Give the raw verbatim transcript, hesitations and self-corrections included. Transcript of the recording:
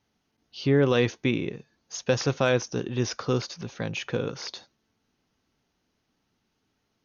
Here Life B specifies that it is close to the French coast.